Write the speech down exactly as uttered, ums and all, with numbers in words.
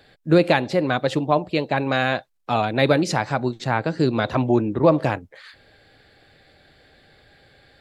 ด้วยกันเช่นมาประชุมพร้อมเพรียงกันมาเอ่อในวันวิสาขบูชาก็คือมาทำบุญร่วมกัน